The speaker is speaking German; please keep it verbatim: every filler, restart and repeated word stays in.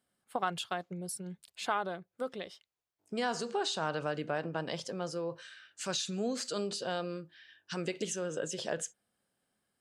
voranschreiten müssen. Schade, wirklich. Ja, super schade, weil die beiden waren echt immer so verschmust und ähm, haben wirklich so sich als